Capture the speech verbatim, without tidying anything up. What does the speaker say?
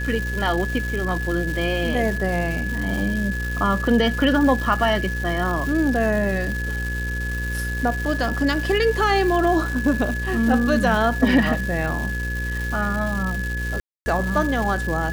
넷플릭스나 오티티로만 보는데. 네네. 에이, 아 근데 그래도 한번 봐봐야겠어요. 음, 네. 나쁘지 않, 그냥 킬링 타임으로 음. 나쁘지 않았던 것 같아요. 아, 어떤 아. 영화 좋아하세요?